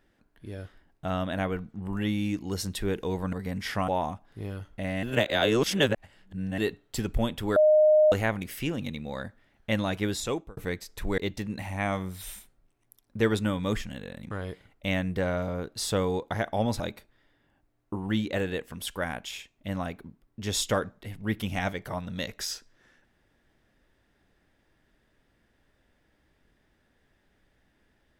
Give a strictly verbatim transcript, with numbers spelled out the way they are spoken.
Yeah. Um, and I would re-listen to it over and over again, trying. Yeah. And I, I listened to that and it to the point to where I didn't have any feeling anymore, and like it was so perfect to where it didn't have, there was no emotion in it anymore. Right. And uh, so I almost like re-edit it from scratch and like just start wreaking havoc on the mix.